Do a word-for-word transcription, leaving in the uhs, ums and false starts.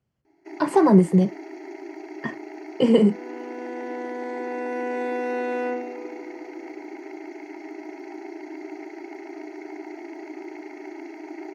あ、そうなんですね。あ。